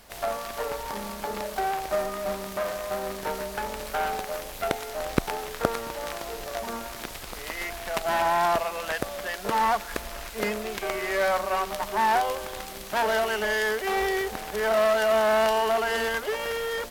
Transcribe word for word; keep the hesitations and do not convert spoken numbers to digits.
In ihrem Haus,